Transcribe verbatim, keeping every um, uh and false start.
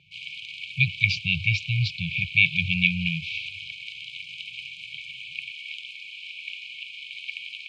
What is the distance to Happy Avenue North?